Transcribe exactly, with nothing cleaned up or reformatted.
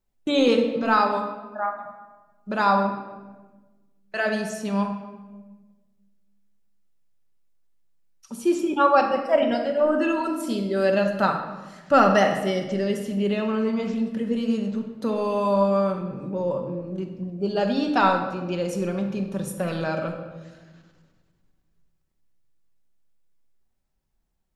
Sì, bravo, bravo, bravo, bravissimo. Sì, sì, no, guarda, è carino, te lo, te lo consiglio in realtà. Poi vabbè, se ti dovessi dire uno dei miei film preferiti di tutto, boh, di- della vita, ti direi sicuramente Interstellar.